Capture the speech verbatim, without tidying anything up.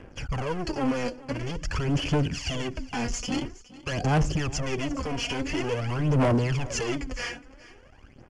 Rund um Reitkünstler fällt Ästli. Ästli hat zwei Reitkunststücke in einer Hand, die näher gezeigt.